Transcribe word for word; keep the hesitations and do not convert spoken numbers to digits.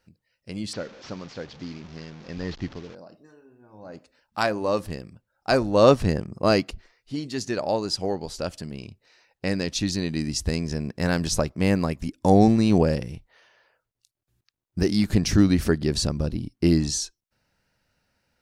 and you start, someone starts beating him, and there's people that are like, no, no, no, no, like, I love him. I love him. Like, he just did all this horrible stuff to me, and they're choosing to do these things, and, and I'm just like, man, like, the only way that you can truly forgive somebody is